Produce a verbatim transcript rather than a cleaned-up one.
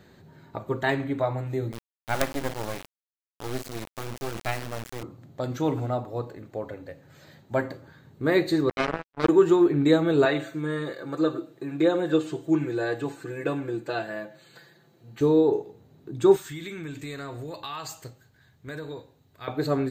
आपको टाइम की पाबंदी होगी। हालांकि देखो भाई obviously punctual time punctual punctual होना बहुत इंपॉर्टेंट है, बट मैं एक चीज बता रहा हूँ, मेरे को जो इंडिया में लाइफ में मतलब इंडिया में जो सुकून मिला है, जो फ्रीडम मिलता है, जो जो फीलिंग मिलती है ना, वो आज तक मैं देखो आपके सामने